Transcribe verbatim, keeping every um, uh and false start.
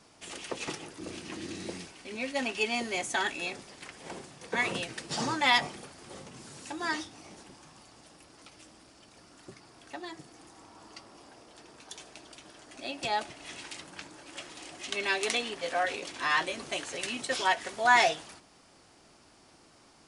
And you're going to get in this, aren't you? Aren't you? Come on up. Come on. Come on. There you go. You're not going to eat it, are you? I didn't think so. You just like to play.